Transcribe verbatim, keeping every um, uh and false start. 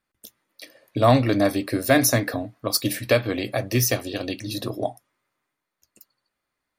Langle n'avait que vingt-cinq ans lorsqu'il fut appelé à desservir l'église de Rouen.